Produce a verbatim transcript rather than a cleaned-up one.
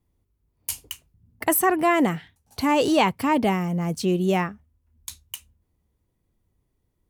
Ƙasar Ghana ta yi iyaka da Najeriya.